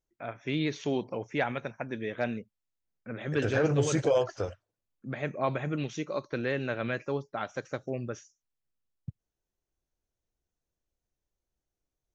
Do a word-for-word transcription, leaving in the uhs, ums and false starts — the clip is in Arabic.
يبقى في صوت او في عامه حد بيغني. انا بحب انت بتحب الجاز دوت. الموسيقى اكتر؟ بحب اه بحب الموسيقى اكتر، اللي هي النغمات دوت بتاع الساكسفون بس.